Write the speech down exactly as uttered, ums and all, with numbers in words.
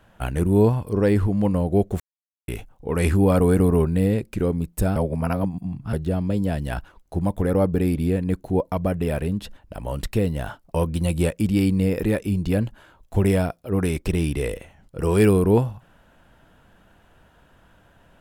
nĩruo rũraihu mũno gũkũ bũrũri. Ũraihu wa rũĩ rũrũ nĩ kilomita magana inyanya kuma kũrĩa rwambĩrĩirie nĩkuo Aberdare Range na Mount Kenya o nginyagia iria-inĩ rĩa Indian kũrĩa rũrĩkĩrĩire. Rũĩ rũrũ